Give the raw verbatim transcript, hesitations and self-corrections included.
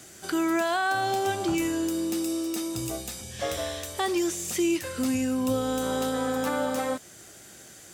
around you, and you'll see who you are.